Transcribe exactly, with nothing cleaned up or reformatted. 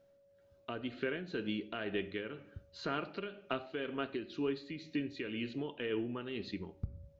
A differenza di Heidegger, Sartre afferma che il suo esistenzialismo è umanesimo.